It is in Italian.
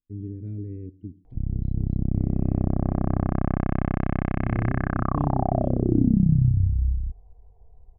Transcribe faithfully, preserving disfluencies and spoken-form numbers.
in generale tutta, nel senso che